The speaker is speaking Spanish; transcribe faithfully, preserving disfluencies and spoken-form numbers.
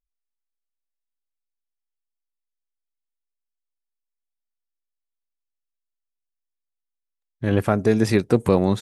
En el elefante del desierto podemos